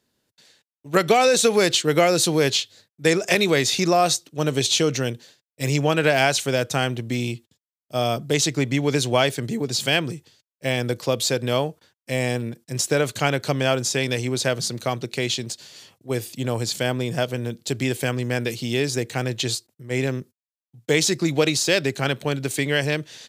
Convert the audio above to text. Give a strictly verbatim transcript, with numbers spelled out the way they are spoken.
Regardless of which, regardless of which, they, anyways, he lost one of his children and he wanted to ask for that time to be, uh, basically be with his wife and be with his family. And the club said no. And instead of kind of coming out and saying that he was having some complications with, you know, his family and having to be the family man that he is, they kind of just made him basically what he said. They kind of pointed the finger at him